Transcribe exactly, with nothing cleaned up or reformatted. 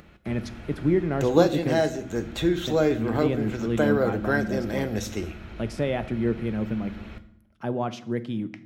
And it's it's weird in our the school legend has it that two slaves were hoping for the Pharaoh to grant them amnesty. Like, say, after European Open, like, I watched Ricky